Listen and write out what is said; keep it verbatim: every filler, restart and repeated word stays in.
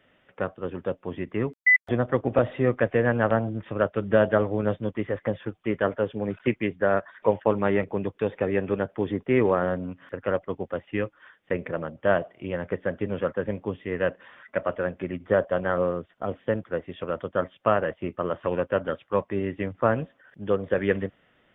cap resultat positiu. És una preocupació que tenen davant, sobretot d'algunes notícies que han sortit a altres municipis de conforme hi ha conductors que havien donat positiu, en que la preocupació s'ha incrementat. I en aquest sentit nosaltres hem considerat que per tranquil·litzar tant els, els centres i sobretot els pares i per la seguretat dels propis infants, doncs havíem de